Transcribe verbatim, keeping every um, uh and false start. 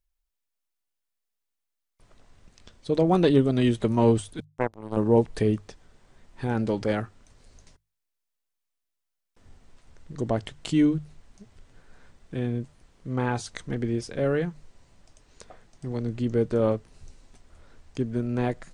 So the one that you're going to use the most is probably the rotate handle there. Go back to Q and mask maybe this area. I'm going to give it a give the neck